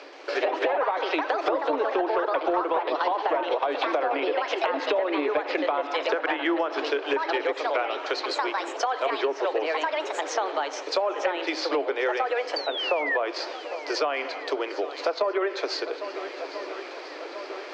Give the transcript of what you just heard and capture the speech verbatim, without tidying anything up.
Instead of actually building the social, affordable and cost-rental housing that are needed, installing the eviction ban. Deputy, you wanted to lift the eviction ban on Christmas week. That was your proposal. And soundbites. It's all empty slogan hearing and soundbites designed to win votes. That's all you're interested in.